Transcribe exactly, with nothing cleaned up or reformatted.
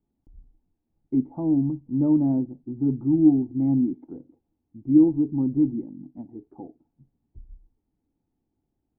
A tome known as the Ghoul's Manuscript deals with Mordiggian and his cult.